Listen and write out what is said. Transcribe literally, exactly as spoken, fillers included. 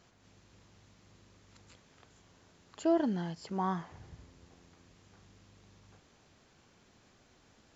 черная тьма